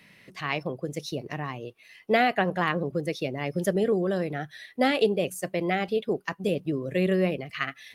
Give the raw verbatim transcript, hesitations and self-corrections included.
สุดท้ายของคุณจะเขียนอะไรหน้ากลางๆของคุณจะเขียนอะไรคุณจะไม่รู้เลยนะหน้า Index จะเป็นหน้าที่ถูกอัปเดตอยู่เรื่อยๆนะคะ